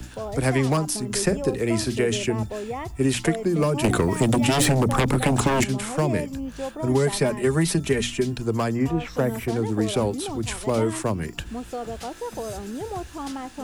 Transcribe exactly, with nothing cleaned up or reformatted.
But having once accepted any suggestion, it is strictly logical in deducing the proper conclusions from it, and works out every suggestion to the minutest fraction of the results which flow from it.